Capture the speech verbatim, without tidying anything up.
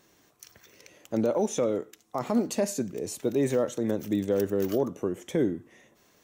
And uh, also, I haven't tested this, but these are actually meant to be very, very waterproof too.